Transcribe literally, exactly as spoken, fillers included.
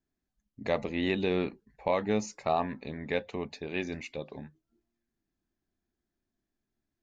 Gabriele Porges kam im Ghetto Theresienstadt um.